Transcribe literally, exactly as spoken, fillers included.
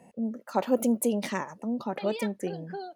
อืม ขอโทษจริง ๆ ค่ะ ต้องขอโทษจริง ๆ